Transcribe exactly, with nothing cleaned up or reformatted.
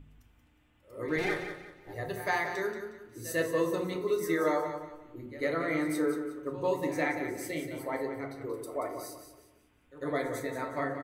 A ramp, we had to factor. We set both of them equal to zero. We get our answer. They're both exactly the same. That's why I didn't have to do it twice. Everybody understand that part?